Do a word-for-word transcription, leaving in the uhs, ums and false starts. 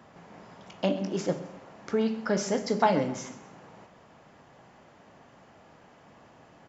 and it is a precursor to violence.